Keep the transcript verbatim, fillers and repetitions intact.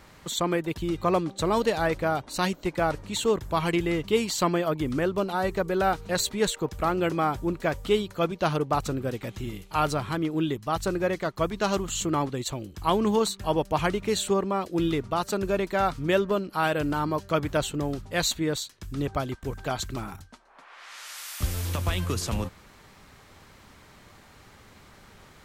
समयदेखि कलम चलाउँदै आएका साहित्यकार किशोर पहाडीले केही समय अघि मेलबर्न आएका बेला एसपीएस को प्राङ्गणमा उनका केही कविताहरू वाचन गरेका थिए। आज हामी उनले वाचन गरेका कविताहरू सुनाउँदै छौं। आउनुहोस् अब पहाडीकै स्वरमा उनले वाचन गरेका मेलबर्न आएर नामक कविता सुनौ एसपीएस नेपाली पोडकास्टमा। तपाईको समुद्र